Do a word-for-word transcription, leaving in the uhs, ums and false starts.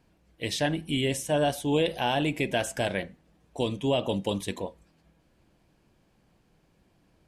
Esan iezadazue ahalik eta azkarren, kontua konpontzeko.